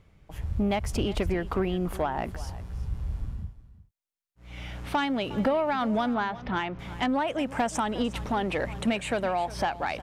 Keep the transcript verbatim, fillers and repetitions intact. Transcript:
next to each of your green flags. Finally, go around one last time and lightly press on each plunger to make sure they're all set right.